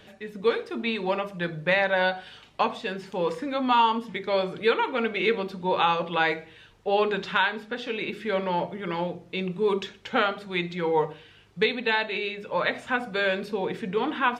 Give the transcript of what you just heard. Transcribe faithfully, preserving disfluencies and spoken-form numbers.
It's going to be one of the better options for single moms, because you're not going to be able to go out like all the time, especially if you're not, you know, in good terms with your baby daddies or ex-husbands. So if you don't have